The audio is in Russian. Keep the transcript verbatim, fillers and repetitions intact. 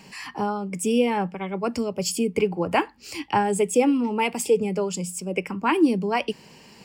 где проработала почти три года. Затем моя последняя должность в этой компании была